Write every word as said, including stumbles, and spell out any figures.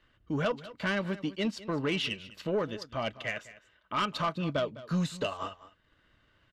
who helped kind of with the inspiration for this podcast. I'm talking about Gustav.